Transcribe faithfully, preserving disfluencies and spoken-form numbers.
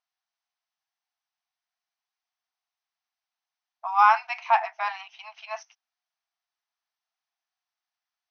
هو عندك حق فعلا، في في ناس